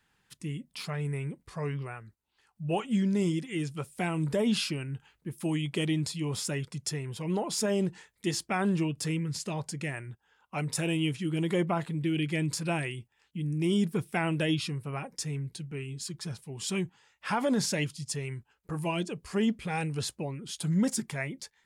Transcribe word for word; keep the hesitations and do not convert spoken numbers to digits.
the training program. What you need is the foundation before you get into your safety team. So I'm not saying disband your team and start again. I'm telling you, if you're going to go back and do it again today, you need the foundation for that team to be successful. So having a safety team provides a pre-planned response to mitigate